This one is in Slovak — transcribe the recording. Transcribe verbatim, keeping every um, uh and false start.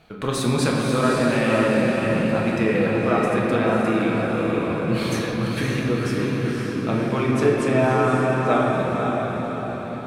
Proste musia byť zoradené, aby tie obrázky, ktoré na tých aby boli cca tam